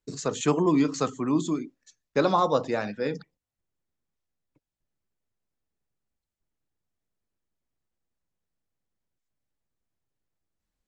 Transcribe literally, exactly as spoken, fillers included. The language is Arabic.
يخسر شغله ويخسر فلوسه. كلام عبط يعني، فاهم؟